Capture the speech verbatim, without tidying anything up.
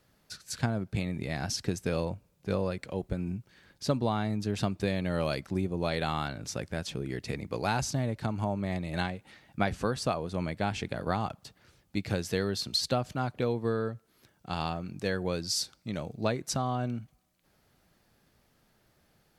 it's kind of a pain in the ass because they'll they'll like open some blinds or something or like leave a light on. It's like, that's really irritating. But last night I come home, man, and I my first thought was, oh my gosh, I got robbed, because there was some stuff knocked over. Um, there was, you know, lights on.